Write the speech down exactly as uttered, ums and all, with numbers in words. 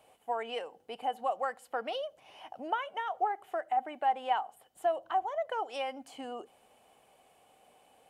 for you, because what works for me might not work for everybody else. So I want to go into